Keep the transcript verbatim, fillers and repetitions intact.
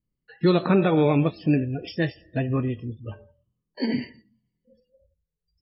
yo'li qanday bo'lgan bo'lsa shuni biz ishlash majburiyatimiz bor.